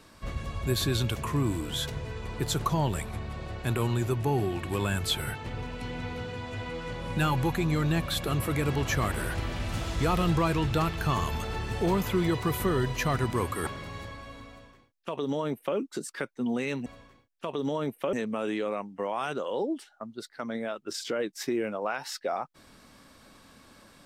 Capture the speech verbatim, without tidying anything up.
This isn't a cruise, it's a calling, and only the bold will answer. Now booking your next unforgettable charter, yacht unbridled dot com, or through your preferred charter broker. Top of the morning, folks. It's Captain Liam. Top of the morning, folks. Here, Motor Yacht Unbridled. I'm just coming out the Straits here in Alaska.